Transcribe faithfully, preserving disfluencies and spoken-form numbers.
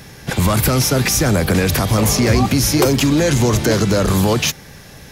Վարդան Սարգսյանը կներթափանցի այնպիսի անկյուններ, որտեղ դեռ ոչ